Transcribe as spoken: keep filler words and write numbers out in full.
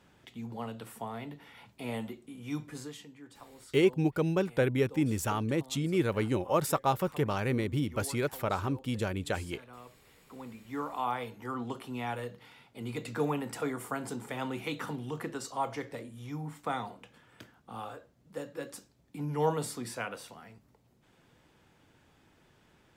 you wanted to find, and you positioned your telescope. एक मुकम्मल तरबियती निज़ाम में चीनी रवैयों और सक़ाफ़त के बारे में भी बसीरत फ़राहम की जानी चाहिए। Go into your eye and you're looking at it, and you get to go in and tell your friends and family, hey, come look at this object that you found. Uh, that that's enormously satisfying.